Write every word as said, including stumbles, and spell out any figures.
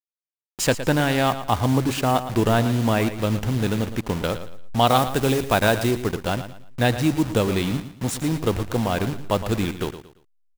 ശക്തനായ അഹമ്മദ് ഷാ ദുറാനിയുമായി ബന്ധം നിലനിർത്തിക്കൊണ്ട് മറാത്തകളെ പരാജയപ്പെടുത്താൻ നജീബുദ്ദൗലയും മുസ്ലിം പ്രഭുക്കന്മാരും പദ്ധതിയിട്ടു.